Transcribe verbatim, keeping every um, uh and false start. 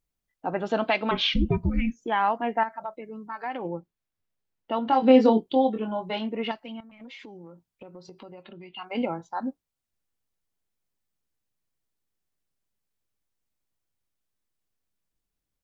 Talvez você não pegue uma chuva torrencial, mas vai acabar pegando uma garoa. Então, talvez outubro, novembro já tenha menos chuva, para você poder aproveitar melhor, sabe?